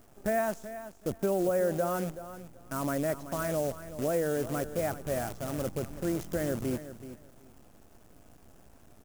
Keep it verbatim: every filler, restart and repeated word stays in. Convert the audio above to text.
pass, the fill layer done. Now my next final layer is my cap pass. I'm going to put three stringer beads